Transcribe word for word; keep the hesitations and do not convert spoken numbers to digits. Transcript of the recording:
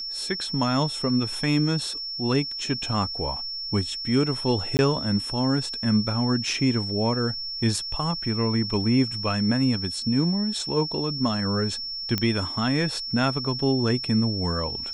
six miles from the famous Lake Chautauqua, which beautiful hill and forest-embowered sheet of water is popularly believed by many of its numerous local admirers to be the highest navigable lake in the world.